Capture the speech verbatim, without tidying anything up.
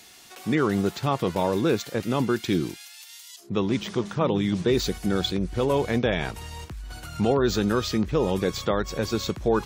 Nearing the top of our list at number two. The Leechco Cuddle You Basic Nursing Pillow and Amp. More is a nursing pillow that starts as a support